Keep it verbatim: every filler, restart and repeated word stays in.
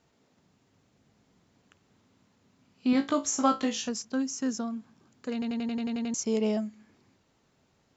ютуб сваты шестой сезон третья серия